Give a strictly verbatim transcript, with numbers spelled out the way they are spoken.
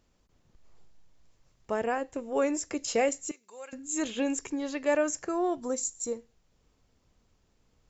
парад воинской части город дзержинск нижегородской области